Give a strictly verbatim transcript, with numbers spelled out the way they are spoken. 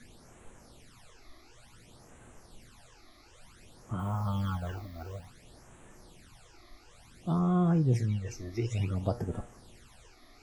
あー、なるほど、なるほど。あー、いいですね、いいですね。ぜひぜひ頑張ってください。